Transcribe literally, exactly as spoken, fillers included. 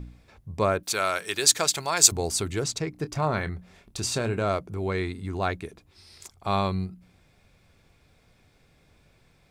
But uh, it is customizable, so just take the time to set it up the way you like it. Um,